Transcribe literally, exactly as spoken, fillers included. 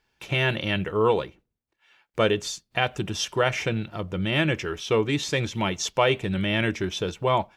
can end early, but it's at the discretion of the manager. So these things might spike, and the manager says, well,